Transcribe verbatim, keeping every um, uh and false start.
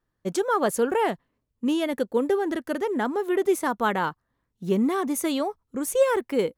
நிஜமாவா சொல்ற? நீ எனக்கு கொண்டு வந்திருக்கறது நம்ம விடுதி சாப்பாடா? என்ன அதிசயம், ருசியா இருக்கு.